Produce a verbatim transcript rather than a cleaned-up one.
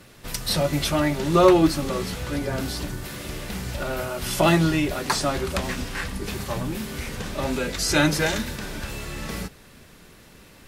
So I've been trying loads and loads of preamps. Uh, finally I decided on, if you follow me, on the Sansamp.